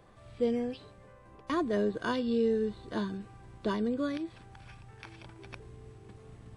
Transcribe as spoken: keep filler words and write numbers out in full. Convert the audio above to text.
thinners. To add those, I use um, Diamond Glaze.